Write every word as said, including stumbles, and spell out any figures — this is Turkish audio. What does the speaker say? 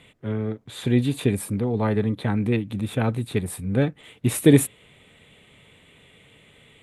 e, süreci içerisinde, olayların kendi gidişatı içerisinde ister istemez